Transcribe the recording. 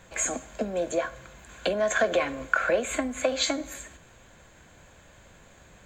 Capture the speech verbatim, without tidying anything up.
sont immédiats. Et notre gamme Cray Sensations